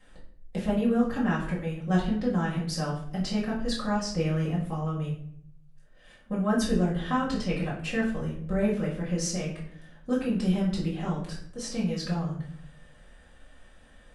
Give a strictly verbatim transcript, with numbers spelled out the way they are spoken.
If any will come after me, let him deny himself, and take up his cross daily, and follow me. When once we learn how to take it up cheerfully, bravely for his sake, looking to him to be helped, the sting is gone.